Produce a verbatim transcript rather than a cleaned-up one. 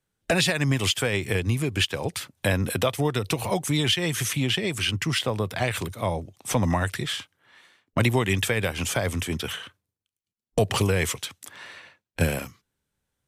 En er zijn inmiddels twee uh, nieuwe besteld. En uh, dat worden toch ook weer zeven vier zeven's. Een toestel dat eigenlijk al van de markt is. Maar die worden in tweeduizend vijfentwintig opgeleverd. Uh,